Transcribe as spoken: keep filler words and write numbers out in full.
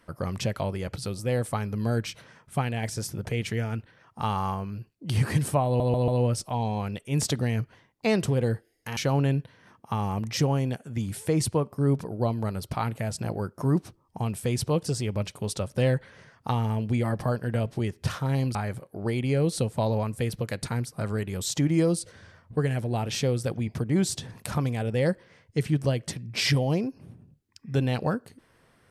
Rum. Check all the episodes there. Find the merch. Find access to the Patreon. Um, you can follow, follow us on Instagram and Twitter at Shonen. Um, join the Facebook group, Rum Runners Podcast Network group on Facebook to see a bunch of cool stuff there. Um, we are partnered up with Times Live Radio, so follow on Facebook at Times Live Radio Studios. We're going to have a lot of shows that we produced coming out of there. If you'd like to join the network,